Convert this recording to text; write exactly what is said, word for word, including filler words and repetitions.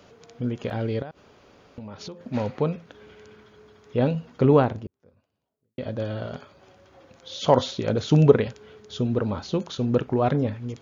memiliki aliran masuk maupun yang keluar gitu. Jadi ada source ya, ada sumber ya, sumber masuk, sumber keluarnya gitu.